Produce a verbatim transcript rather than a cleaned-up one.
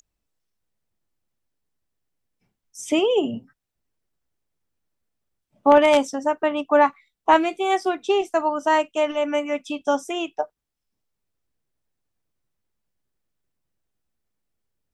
Sí, por eso esa película también tiene su chiste, porque sabes que él es medio chistosito.